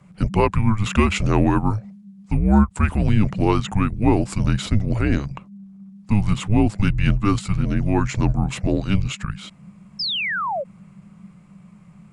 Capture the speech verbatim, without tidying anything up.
In popular discussion, however, the word frequently implies great wealth in a single hand, though this wealth may be invested in a large number of small industries.